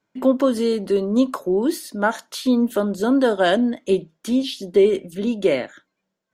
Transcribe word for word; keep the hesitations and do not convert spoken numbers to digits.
Composé de Nick Roos, Martijn van Sonderen et Thijs de Vlieger.